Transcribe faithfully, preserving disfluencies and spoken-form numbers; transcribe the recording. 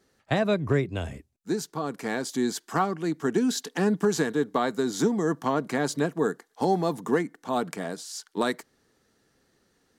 Have a great night. This podcast is proudly produced and presented by the Zoomer Podcast Network, home of great podcasts like